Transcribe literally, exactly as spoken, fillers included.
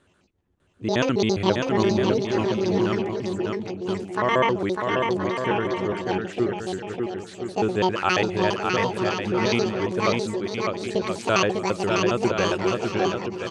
The enemy has every enemy far with our troops, so that I that I have remained with us beside another battle,